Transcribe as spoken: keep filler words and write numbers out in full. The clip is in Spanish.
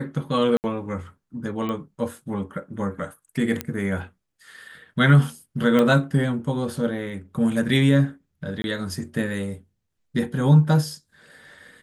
Perfecto jugador de World of Warcraft, de World of Warcra- Warcraft. ¿Qué quieres que te diga? Bueno, recordarte un poco sobre cómo es la trivia. La trivia consiste de diez preguntas